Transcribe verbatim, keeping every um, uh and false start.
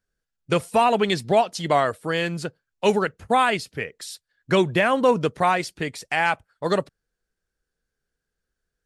The following is brought to you by our friends over at Prize Picks. Go download the Prize Picks app or go to